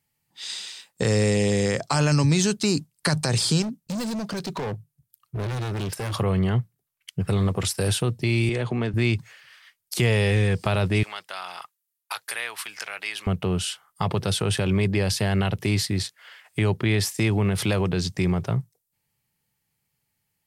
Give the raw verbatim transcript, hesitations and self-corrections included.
Ε, αλλά νομίζω ότι καταρχήν είναι δημοκρατικό. Βέβαια τα τελευταία χρόνια ήθελα να προσθέσω ότι έχουμε δει και παραδείγματα ακραίου φιλτραρίσματος από τα social media σε αναρτήσεις οι οποίες θίγουν φλέγοντα ζητήματα.